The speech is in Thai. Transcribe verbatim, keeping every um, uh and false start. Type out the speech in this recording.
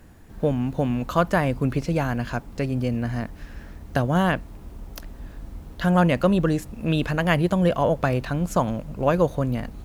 ผมผมเข้าใจคุณพิชยานะครับใจเย็นๆนะฮะแต่ว่าทางเราเนี่ยก็มีบริมีพนักงานที่ต้องเลย์ออฟออกไปทั้งสองร้อยกว่าคนเนี่ย